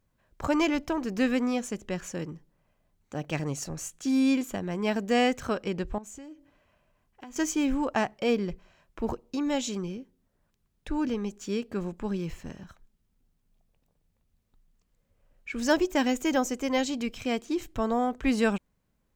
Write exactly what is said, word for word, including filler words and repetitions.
Prenez le temps de devenir cette personne, d'incarner son style, sa manière d'être et de penser. Associez-vous à elle pour imaginer tous les métiers que vous pourriez faire. Je vous invite à rester dans cette énergie du créatif pendant plusieurs jours.